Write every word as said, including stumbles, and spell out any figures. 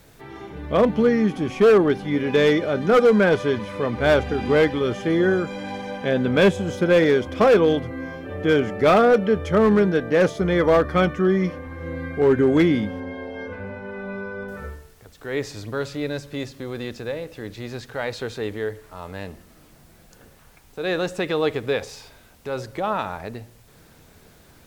I'm pleased to share with you today another message from Pastor Greg Lucier, and the message today is titled, Does God Determine the Destiny of Our Country, or do we? God's grace, His mercy, and His peace be with you today through Jesus Christ our Savior. Amen. Today, let's take a look at this. Does God